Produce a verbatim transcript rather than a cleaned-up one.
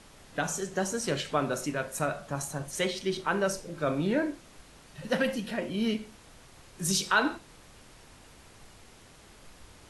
Das ist, das ist ja spannend, dass die das, das tatsächlich anders programmieren, damit die K I sich an